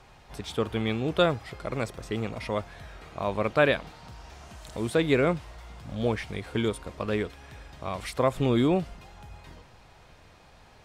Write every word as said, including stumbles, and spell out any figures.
тридцать четвёртая минута. Шикарное спасение нашего а, вратаря. Луисагира мощно и хлестко подает а, в штрафную.